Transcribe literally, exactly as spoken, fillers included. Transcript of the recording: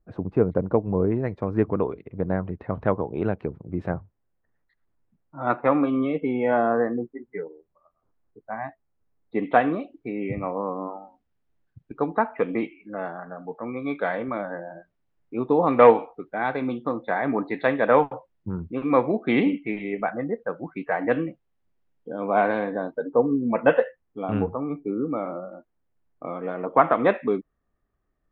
súng trường tấn công mới dành cho riêng quân đội Việt Nam thì theo theo cậu nghĩ là kiểu vì sao? À, theo mình ấy thì à, mình tìm hiểu thực ra ấy, chiến tranh ấy thì nó cái công tác chuẩn bị là là một trong những cái cái mà yếu tố hàng đầu. Thực ra thì mình không trái muốn chiến tranh cả đâu, Ừ. nhưng mà vũ khí thì bạn nên biết là vũ khí cá nhân ấy, và là tấn công mặt đất ấy, là một Ừ. trong những thứ mà ờ, là là quan trọng nhất, bởi